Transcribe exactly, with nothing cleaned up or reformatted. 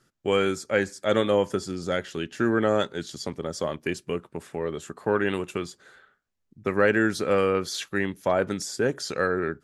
was I I don't know if this is actually true or not. It's just something I saw on Facebook before this recording, which was the writers of Scream five and six are